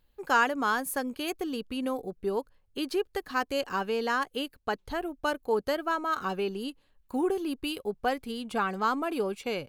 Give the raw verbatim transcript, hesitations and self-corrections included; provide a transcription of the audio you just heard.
કાળમાં સંકેત લિપિનો ઉપયોગ ઇજિપ્ત ખાતે આવેલા એક પથ્થર ઉપર કોતરવામાં આવેલી ગૂઢ લિપિ ઉપરથી જાણવા મળ્યો છે.